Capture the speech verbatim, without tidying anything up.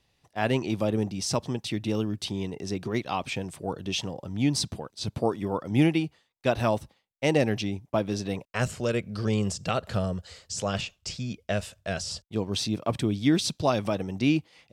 Adding a vitamin D supplement to your daily routine is a great option for additional immune support. Support your immunity, gut health, and energy by visiting athleticgreens.com slash TFS. You'll receive up to a year's supply of vitamin D